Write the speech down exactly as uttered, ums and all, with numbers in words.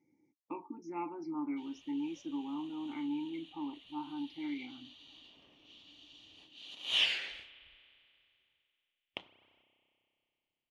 Okudzava's mother was the niece of a well-known Armenian poet, Vahan Terian.